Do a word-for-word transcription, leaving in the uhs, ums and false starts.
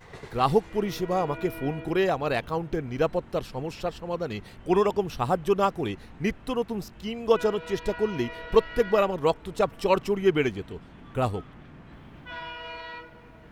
গ্রাহক পরিষেবা আমাকে ফোন করে আমার অ্যাকাউন্টের নিরাপত্তার সমস্যার সমাধানে কোনোরকম সাহায্য না করে নিত্যনতুন স্কিম গছানোর চেষ্টা করলেই প্রত্যেকবার আমার রক্তচাপ চড়চড়িয়ে বেড়ে যেত। গ্রাহক